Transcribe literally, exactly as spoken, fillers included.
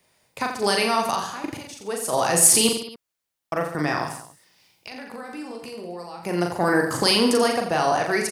kept letting off a high-pitched whistle as steam came out of her mouth, and a grubby-looking warlock in the corner clanged like a bell every time